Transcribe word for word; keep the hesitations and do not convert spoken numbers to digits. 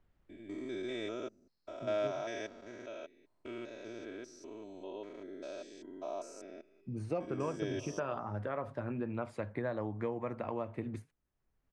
بالظبط، اللي هو انت في الشتاء هتعرف تهندل نفسك كده، لو الجو برد قوي هتلبس